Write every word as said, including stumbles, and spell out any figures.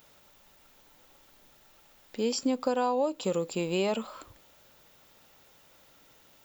песня караоке руки вверх